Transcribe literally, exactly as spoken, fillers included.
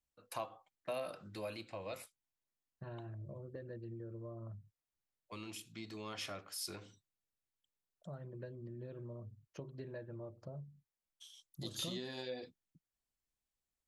Tap'ta Dua Lipa var. He, onu ben de dinliyorum ha. Onun Bir Duman şarkısı. Aynı ben dinliyorum ha. Çok dinledim hatta. Başka? İkiye